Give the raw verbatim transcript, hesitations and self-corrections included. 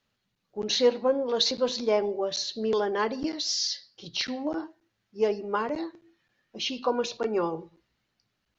Conserven les seves llengües mil·lenàries quítxua i aimara, així com espanyol.